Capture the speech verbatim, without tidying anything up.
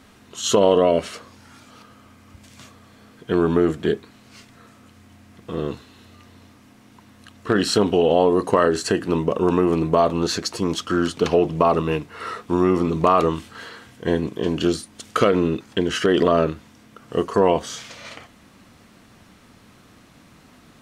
sawed off and removed it. Uh, pretty simple. All it requires is taking the removing the bottom of the sixteen screws to hold the bottom in, removing the bottom, and and just cutting in a straight line across.